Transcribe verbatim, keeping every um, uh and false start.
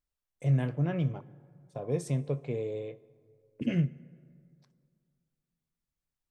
en algún animal, ¿sabes? Siento que